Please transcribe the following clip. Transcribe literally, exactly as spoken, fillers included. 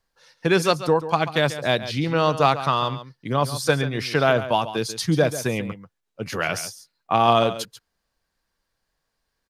Hit us up, dorkpodcast at gmail dot com. You can also send in your should I have bought this to that same address. Uh,